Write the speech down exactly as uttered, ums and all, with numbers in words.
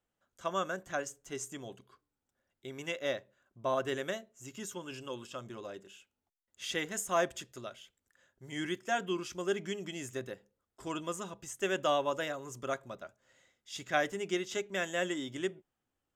Tamamen ters teslim olduk. Emine E. Badeleme zikir sonucunda oluşan bir olaydır. Şeyhe sahip çıktılar. Müritler duruşmaları gün gün izledi. Korunmazı hapiste ve davada yalnız bırakmadı. Şikayetini geri çekmeyenlerle ilgili